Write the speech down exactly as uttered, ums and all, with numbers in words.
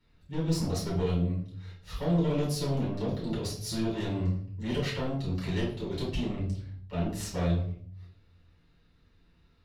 Wir wissen, was wir wollen. Frauenrevolution in Nord- und Ostsyrien, Widerstand und gelebte Utopien, Band zwei.